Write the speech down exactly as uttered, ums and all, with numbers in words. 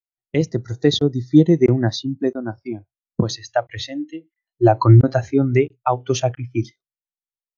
Este proceso difiere de una simple donación, pues está presente la connotación de autosacrificio.